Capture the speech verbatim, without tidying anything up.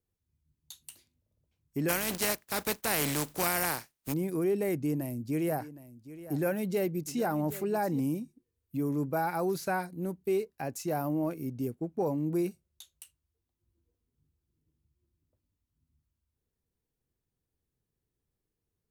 Ìlọrin jẹ́ kápítà ìlú Kwara ní orílẹ̀-èdè Nàìjíríà. Ìlọrin jẹ́ ibi tí àwọn Fúlàní, Yorùbá, Haúsá, Núpé àti àwọn èdè púpọ̀ ń gbé.